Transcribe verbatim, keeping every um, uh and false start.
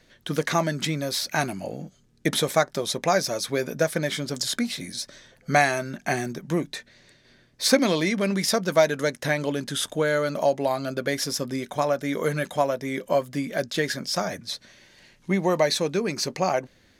to the common genus animal, ipso facto supplies us with definitions of the species, man and brute. Similarly, when we subdivided rectangle into square and oblong on the basis of the equality or inequality of the adjacent sides, we were by so doing supplied